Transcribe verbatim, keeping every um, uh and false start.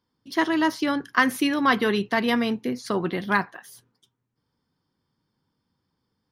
Dicha relación han sido mayoritariamente sobre ratas.